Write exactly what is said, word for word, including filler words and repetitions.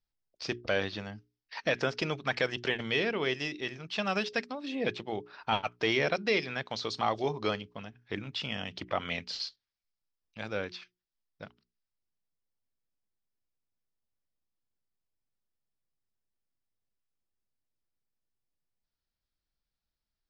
Se perde, né? É, tanto que no, naquele primeiro ele, ele não tinha nada de tecnologia. Tipo, a teia era dele, né? Como se fosse algo orgânico, né? Ele não tinha equipamentos. Verdade. É.